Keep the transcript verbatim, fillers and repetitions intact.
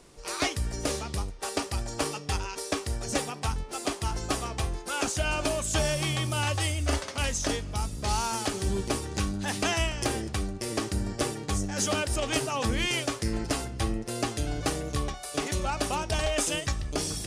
Basta você imagina, vai ser babado. Sérgio Epson Vitor ao vivo. Que babado é esse, hein?